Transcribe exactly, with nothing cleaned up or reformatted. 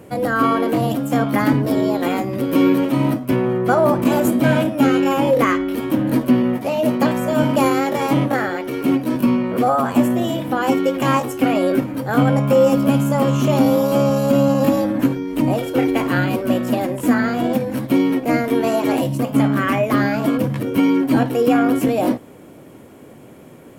Nålen programmeren. Wo ist mein Nagellack? Den ich doch so gerne mag. Wo ist die Feuchtigkeitscreme, ohne die ich mich so schäme? Ich möchte ein Mädchen sein, dann wäre ich nicht so allein. Und die Jungs wir